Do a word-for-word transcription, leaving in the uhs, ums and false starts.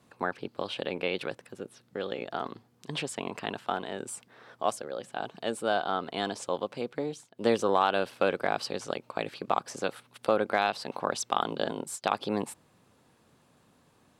more people should engage with because it's really um, interesting and kind of fun is also really sad, is the um, Ana Silva papers. There's a lot of photographs. There's like quite a few boxes of photographs and correspondence, documents.